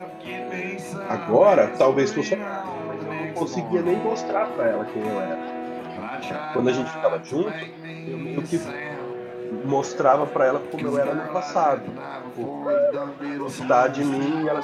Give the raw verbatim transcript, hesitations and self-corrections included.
Agora, talvez fosse, mas eu não conseguia nem mostrar pra ela quem eu era. Quando a gente ficava junto, eu meio que mostrava pra ela como eu era no passado. Por gostar de mim, ela